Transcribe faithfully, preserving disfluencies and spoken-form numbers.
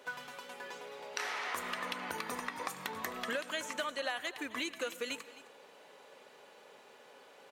Le président de la République, Félix